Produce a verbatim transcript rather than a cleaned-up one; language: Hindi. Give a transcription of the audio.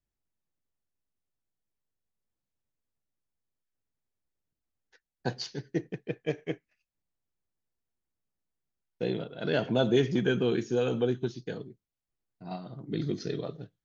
अच्छा। सही बात है, अरे अपना देश जीते तो इससे ज्यादा बड़ी खुशी क्या होगी। हाँ बिल्कुल सही बात है।